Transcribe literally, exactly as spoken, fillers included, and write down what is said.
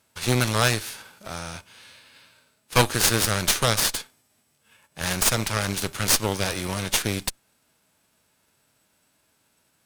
Human life uh, focuses on trust, and sometimes the principle that you want to treat